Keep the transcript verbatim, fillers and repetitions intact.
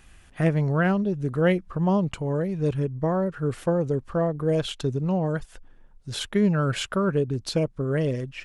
Having rounded the great promontory that had barred her further progress to the north, the schooner skirted its upper edge,